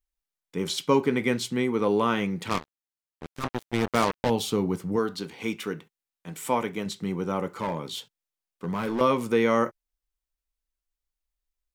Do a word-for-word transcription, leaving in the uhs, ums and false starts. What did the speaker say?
They have spoken against me with a lying tongue, and compassed me about also with words of hatred, and fought against me without a cause. For my love they are